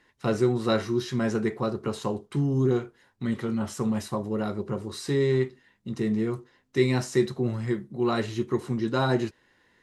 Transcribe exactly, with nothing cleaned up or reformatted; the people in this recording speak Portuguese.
fazer uns ajustes mais adequados para sua altura, uma inclinação mais favorável para você, entendeu? Tem assento com regulagem de profundidade.